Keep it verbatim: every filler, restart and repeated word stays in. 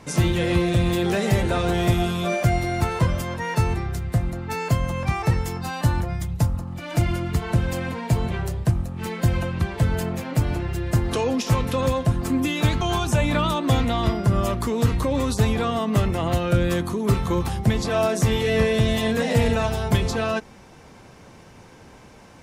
مجازی لیلا مجازی